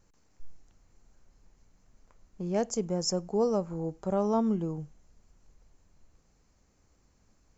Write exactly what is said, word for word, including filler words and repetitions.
я тебя за голову проломлю